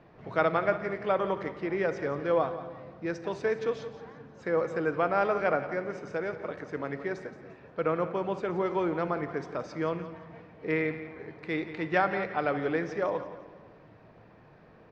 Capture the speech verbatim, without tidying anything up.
Bucaramanga tiene claro lo que quiere y hacia dónde va. Y estos hechos se, se les van a dar las garantías necesarias para que se manifiesten. Pero no podemos ser juego de una manifestación eh, que, que llame a la violencia